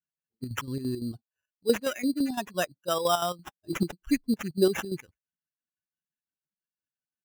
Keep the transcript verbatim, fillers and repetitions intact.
dream. Was there anything you had to let go of in terms of preconceived notions of